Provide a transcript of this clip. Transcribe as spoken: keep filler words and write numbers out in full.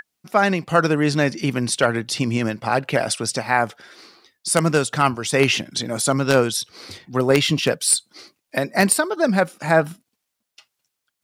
finding part of the reason I even started Team Human podcast was to have some of those conversations, you know, some of those relationships, and and some of them have have